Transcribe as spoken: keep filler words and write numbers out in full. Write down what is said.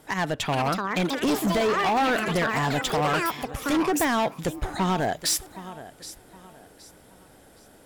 avatar, avatar. and if they are their avatar, think about the products